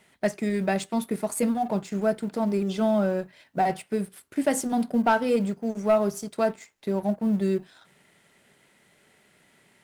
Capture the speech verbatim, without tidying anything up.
Parce que, bah, je pense que forcément quand tu vois tout le temps des gens, heu, bah, tu peux f plus facilement te comparer et du coup voir aussi toi tu te rends compte de